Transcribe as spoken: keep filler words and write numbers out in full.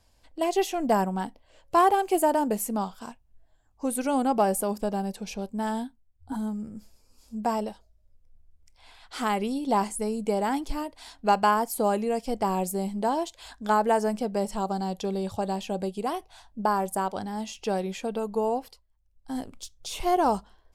لجشون در اومد. بعدم که زدم به سیم آخر. حضور اونا باعث افتادن تو شد نه؟ ام... بله. هری لحظه‌ای درنگ کرد و بعد سوالی را که در ذهن داشت قبل از آنکه بتواند جلوی خودش را بگیرد بر زبانش جاری شد و گفت چرا؟